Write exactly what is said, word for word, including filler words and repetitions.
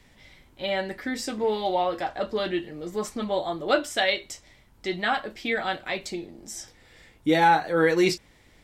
And The Crucible, while it got uploaded and was listenable on the website, did not appear on iTunes. Yeah, or at least